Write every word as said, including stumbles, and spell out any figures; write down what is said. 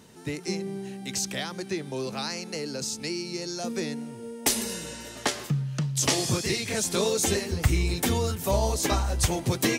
det ind. Ikke skærme det mod regn eller sne eller vind. Tro på det kan stå selv, helt uden forsvar. Tro på det